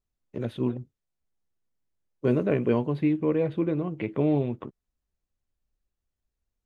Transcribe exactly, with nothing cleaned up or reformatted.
El azul. Bueno, también podemos conseguir flores azules, ¿no? Que es como,